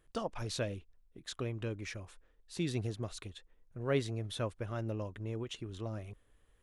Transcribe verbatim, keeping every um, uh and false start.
"Stop, I say!" exclaimed Ergushov, seizing his musket and raising himself behind the log near which he was lying.